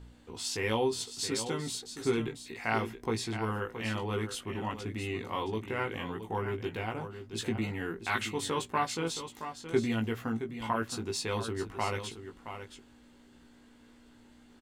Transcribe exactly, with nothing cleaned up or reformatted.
sales systems could have places where analytics would want to be uh, looked at and recorded the data. This could be in your actual sales process, could be on different parts of the sales of your products